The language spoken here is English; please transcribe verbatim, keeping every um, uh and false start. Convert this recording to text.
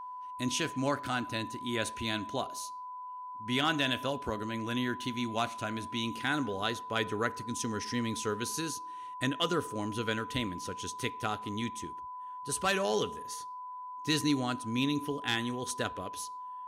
and shift more content to E S P N plus. Beyond N F L programming, linear T V watch time is being cannibalized by direct-to-consumer streaming services and other forms of entertainment such as TikTok and YouTube. Despite all of this, Disney wants meaningful annual step-ups